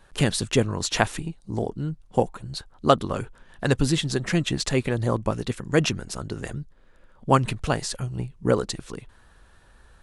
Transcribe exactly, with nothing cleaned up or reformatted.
Camps of Generals Chaffee, Lawton, Hawkins, Ludlow, and the positions and trenches taken and held by the different regiments under them, one can place only relatively.